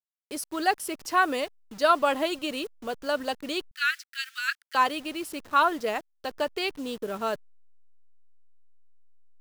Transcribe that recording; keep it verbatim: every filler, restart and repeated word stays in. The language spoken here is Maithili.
स्कूलक शिक्षामे जँ बढ़ईगिरी मतलब लकड़ीक काज करबाक कारीगरी सिखाओल जाय तँ कतेक नीक रहत।